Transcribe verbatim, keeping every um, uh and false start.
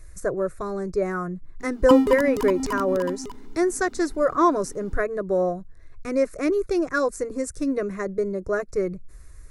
that were fallen down, and built very great towers, and such as were almost impregnable. And if anything else in his kingdom had been neglected,